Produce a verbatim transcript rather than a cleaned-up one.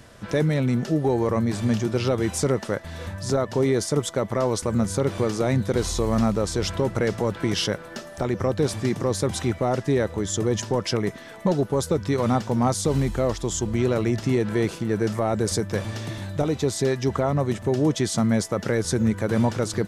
Temeljnim ugovorom između države i crkve, za koji je Srpska pravoslavna crkva zainteresovana da se što pre potpiše. Ali protesti prosrpskih partija koji su već počeli mogu postati onako masovni kao što su bile litije dve hiljade dvadesete. Da li će se Đukanović povući sa mesta predsjednika Demokratske